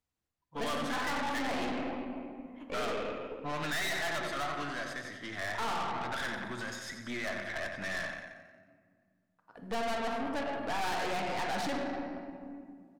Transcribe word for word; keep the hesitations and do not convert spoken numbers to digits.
بس مش عارفه منها ايه. ايه هو من اي حاجه بصراحه جزء اساسي فيها يعني. اه دخلت جزء اساسي كبير يعني في حياتنا. ده المفروض يعني ابقى شبه